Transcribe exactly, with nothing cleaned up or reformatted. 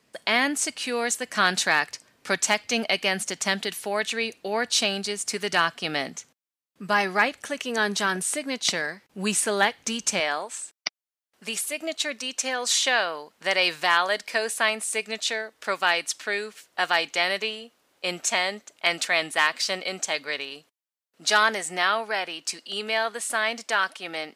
and secures the contract, protecting against attempted forgery or changes to the document. By right-clicking on John's signature, we select Details. The signature details show that a valid co-signed signature provides proof of identity, intent, and transaction integrity. John is now ready to email the signed document